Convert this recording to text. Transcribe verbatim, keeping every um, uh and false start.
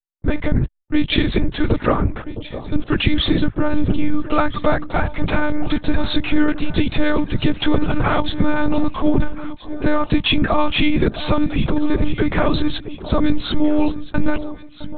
Megan reaches into the trunk and produces a brand new black backpack and hands it to a security detail to give to an unhoused man on the corner. They are teaching Archie that some people live in big houses, some in small, and that